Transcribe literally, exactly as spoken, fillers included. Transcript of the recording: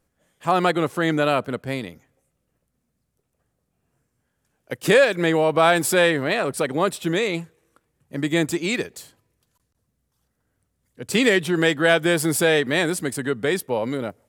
How am I going to frame that up in a painting? A kid may walk by and say, man, it looks like lunch to me, and begin to eat it. A teenager may grab this and say, man, this makes a good baseball. I'm going to